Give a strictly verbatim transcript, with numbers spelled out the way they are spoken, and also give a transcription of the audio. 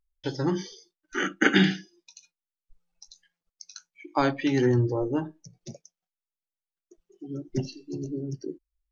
Açalım. Şu I P girelim bu arada.